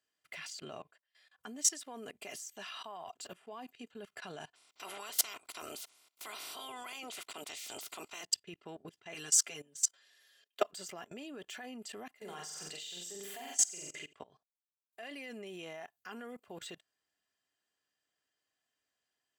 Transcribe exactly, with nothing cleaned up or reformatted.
catalogue, and this is one that gets to the heart of why people of colour have worse outcomes for a whole range of conditions compared to people with paler skins. Doctors like me were trained to recognise conditions in fair-skinned people. Earlier in the year, Anna reported